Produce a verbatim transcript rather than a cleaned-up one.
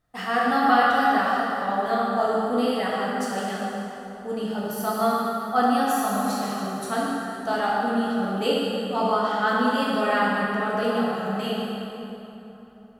धार्नबाट राहत पाउन अरू कुनै राहत छैन, उनीहरूसँग अन्य समस्याहरू छन् तर उनीहरूले अब हामीले बढार्नु पर्दैन भन्ने